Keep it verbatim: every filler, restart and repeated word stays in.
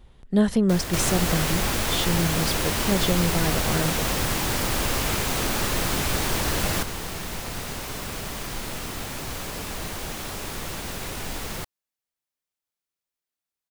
Nothing must be said about it, Shannon whispered, catching me by the arm.